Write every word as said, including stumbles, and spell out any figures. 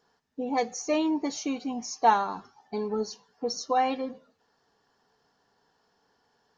He had seen "The Shooting Star" and was persuaded.